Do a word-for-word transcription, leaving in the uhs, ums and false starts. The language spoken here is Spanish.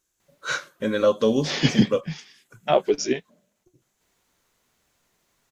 en el autobús. Sin pro- Ah, pues sí.